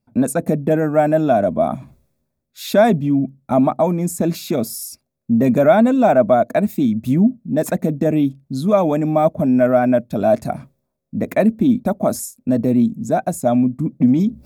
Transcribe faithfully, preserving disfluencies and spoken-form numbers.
na tsakar daren ranar Laraba, sha biyu a ma'aunin Celsius. Daga ranar Laraba ƙarfe biyu na tsakar dare zuwa wani makon na ranar Talata, da ƙarfe takwas na dare za a samu ɗumi